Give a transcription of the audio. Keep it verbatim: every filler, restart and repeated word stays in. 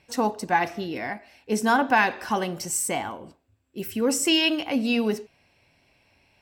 talked about here is not about culling to sell. If you're seeing a ewe with